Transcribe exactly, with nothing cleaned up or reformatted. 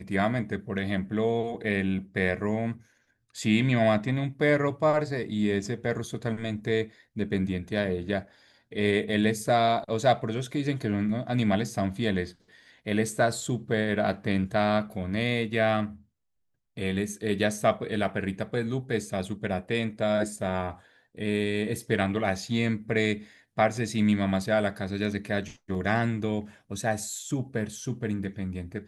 Efectivamente, por ejemplo, el perro, sí, mi mamá tiene un perro, parce, y ese perro es totalmente dependiente a ella. Eh, él está, o sea, por eso es que dicen que son animales tan fieles. Él está súper atenta con ella. Él es, ella está, pues, la perrita, pues Lupe, está súper atenta, está eh, esperándola siempre. Parce, si mi mamá se va a la casa, ella se queda llorando. O sea, es súper, súper independiente.